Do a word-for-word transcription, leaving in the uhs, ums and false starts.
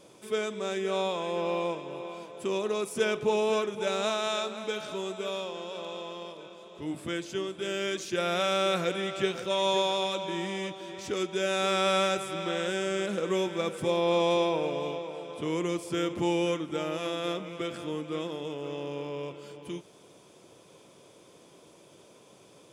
فمیا تو رو سپردم به خدا، کوفه شده شهری که خالی شده از مهر و وفا، تو رو سپردم به خدا.